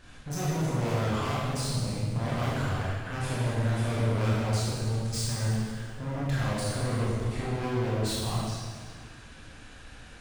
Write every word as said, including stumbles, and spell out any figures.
As I move away constantly, my archive, half in and half out of the warehouse beneath the stand, room tiles covered with peculiar yellow spots.